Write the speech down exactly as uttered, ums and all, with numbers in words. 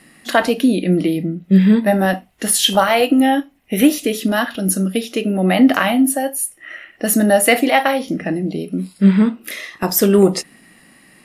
Strategie im Leben. Mhm. Wenn man das Schweigen richtig macht und zum richtigen Moment einsetzt, dass man da sehr viel erreichen kann im Leben. Mhm. Absolut.